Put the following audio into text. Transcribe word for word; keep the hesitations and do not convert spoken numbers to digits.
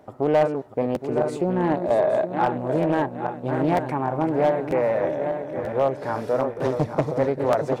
مقبوله است و اینتلیکسیون الموری من این یک کمربند یک رول کم دارم پول که ورزش